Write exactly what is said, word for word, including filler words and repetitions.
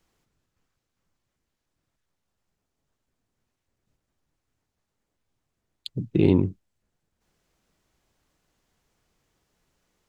اديني.